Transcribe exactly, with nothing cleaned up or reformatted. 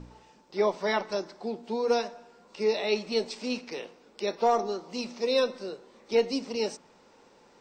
de oferta de cultura que a identifique, que a torne diferente, que a diferencia.